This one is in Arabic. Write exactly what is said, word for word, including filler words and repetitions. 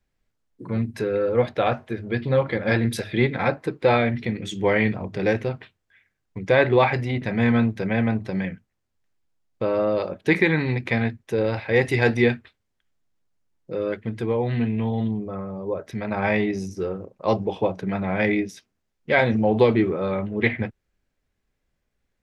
كنت آه، رحت قعدت في بيتنا وكان أهلي مسافرين، قعدت بتاع يمكن أسبوعين أو ثلاثة. كنت قاعد لوحدي تماما تماما تماما. فأفتكر إن كانت آه، حياتي هادية. آه، كنت بقوم من النوم آه، وقت ما أنا عايز، آه، أطبخ وقت ما أنا عايز. يعني الموضوع بيبقى مريح.